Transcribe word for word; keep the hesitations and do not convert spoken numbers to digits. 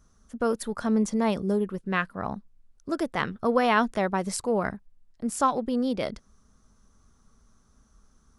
The boats will come in tonight loaded with mackerel. Look at them, away out there by the score, and salt will be needed.